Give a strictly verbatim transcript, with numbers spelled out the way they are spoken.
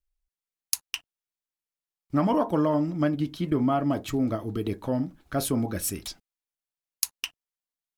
Ng'ama orwako long man gi kido mar machunga obedo e kom kasomo gaset.